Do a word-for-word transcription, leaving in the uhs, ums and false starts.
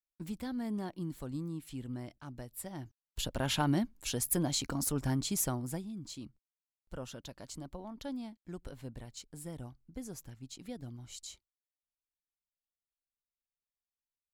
Witamy na infolinii firmy A B C. Przepraszamy, wszyscy nasi konsultanci są zajęci. Proszę czekać na połączenie lub wybrać zero, by zostawić wiadomość.